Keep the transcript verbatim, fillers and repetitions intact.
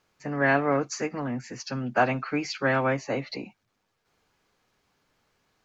and railroad signalling system that increased railway safety.